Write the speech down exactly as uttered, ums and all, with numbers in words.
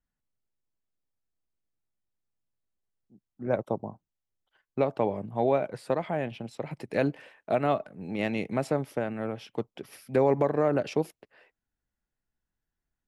لأ طبعًا. لأ طبعًا، هو الصراحة يعني عشان الصراحة تتقال، أنا يعني مثلًا في أنا ش كنت في دول برّه لأ شُفت